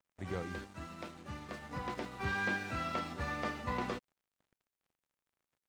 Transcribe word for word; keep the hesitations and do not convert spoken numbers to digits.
آریایی